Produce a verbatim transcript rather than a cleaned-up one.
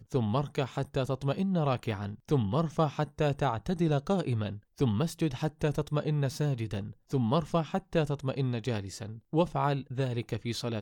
ثم اركع حتى تطمئن راكعا، ثم ارفع حتى تعتدل قائما، ثم اسجد حتى تطمئن ساجدا، ثم ارفع حتى تطمئن جالسا، وافعل ذلك في صلاة